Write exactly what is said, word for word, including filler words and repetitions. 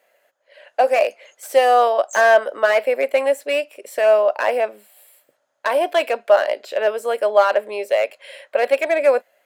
Okay, so um, my favorite thing this week. So I have, I had like a bunch, and it was like a lot of music. But I think I'm gonna go with